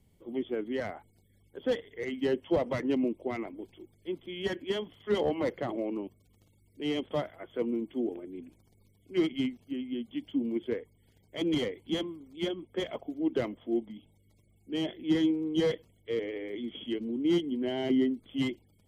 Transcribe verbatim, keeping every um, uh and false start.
Obusavia say ye two abanyem nkwana moto nti ye ye mfre o meka ho no na ye fa asem ntu wo anim no ye ye gitu mu say ene ye ye mpe akugudamfo bi na ye nye eh ihyiemu ne nyina ye ntie